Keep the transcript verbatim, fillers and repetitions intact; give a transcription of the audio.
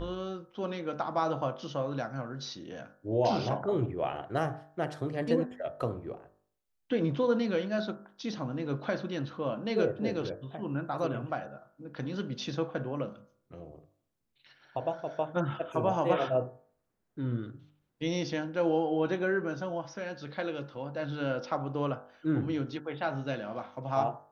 呃，坐那个大巴的话，至少得两个小时起，哇，那至少。更远，那那成田因为真的是更远。对你坐的那个应该是机场的那个快速电车，那个那个时对对对，快速能达到快速电车。两百的，那肯定是比汽车快多了的。嗯，好吧好吧，嗯，那只能好吧好吧，这样了。嗯行行行，这我我这个日本生活虽然只开了个头，但是差不多了，我们嗯，有机会下次再聊吧，好不好？好。